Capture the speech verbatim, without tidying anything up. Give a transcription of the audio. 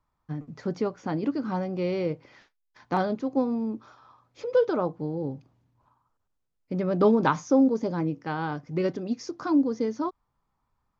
저 지역산 이렇게 가는 게 나는 조금 힘들더라고. 왜냐면 너무 낯선 곳에 가니까 내가 좀 익숙한 곳에서